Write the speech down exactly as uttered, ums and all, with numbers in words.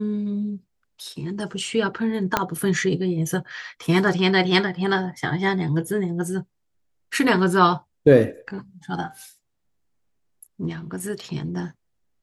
嗯，甜的不需要烹饪，大部分是一个颜色。甜的，甜的，甜的，甜的。想一下，两个字，两个字，是两个字哦。对，刚刚说的两个字，甜的。